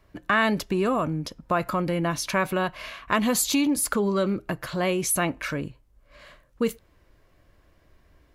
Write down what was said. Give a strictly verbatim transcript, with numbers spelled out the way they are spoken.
and beyond by Condé Nast Traveller, and her students call them a clay sanctuary. With